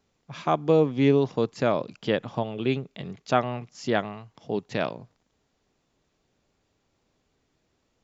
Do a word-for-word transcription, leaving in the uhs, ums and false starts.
Harbour Ville Hotel, Keat Hong Link and Chang Ziang Hotel